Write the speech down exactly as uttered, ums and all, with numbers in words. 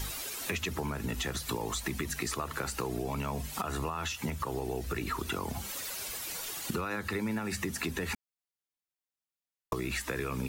Ešte pomerne čerstvou, s typicky sladkastou vôňou a zvláštne kovovou príchuťou. Dvaja kriminalistickí technikových sterilných